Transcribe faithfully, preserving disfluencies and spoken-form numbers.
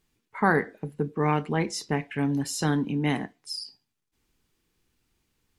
part of the broad light spectrum the Sun emits.